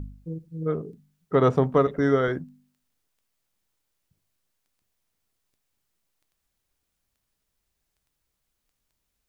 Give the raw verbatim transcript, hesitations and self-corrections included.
No, corazón partido ahí.